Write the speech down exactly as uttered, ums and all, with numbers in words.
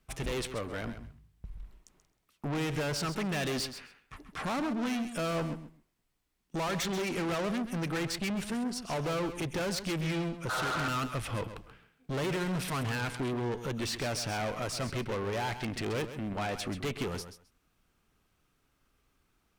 today's program with uh, something that is probably um, largely irrelevant in the great scheme of things, although it does give you a certain amount of hope. Later in the front half, we will uh, discuss how uh, some people are reacting to it and why it's ridiculous.